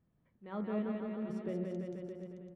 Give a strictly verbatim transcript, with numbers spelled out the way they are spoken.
Melbourne, Brisbane.